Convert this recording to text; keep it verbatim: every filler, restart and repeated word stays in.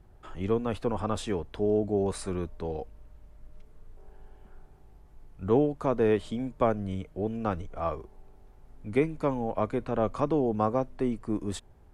いろんな人の話を統合すると、廊下で頻繁に女に会う。玄関を開けたら角を曲がっていく牛。